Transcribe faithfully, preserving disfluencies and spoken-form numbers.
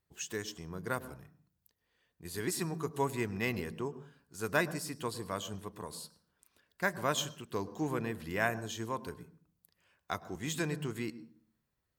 Въобще ще има грабване. Независимо какво ви е мнението, задайте си този важен въпрос. Как вашето тълкуване влияе на живота ви? Ако виждането ви